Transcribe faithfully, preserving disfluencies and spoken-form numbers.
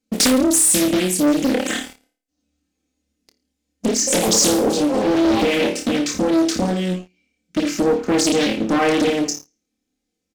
Dream Series Media. This episode was recorded back in twenty twenty before President Biden